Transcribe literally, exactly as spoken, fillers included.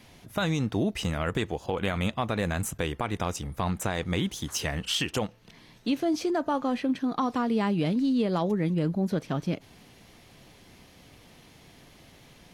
贩运毒品而被捕后，两名澳大利亚男子被巴厘岛警方在媒体前示众。一份新的报告声称，澳大利亚园艺业劳务人员工作条件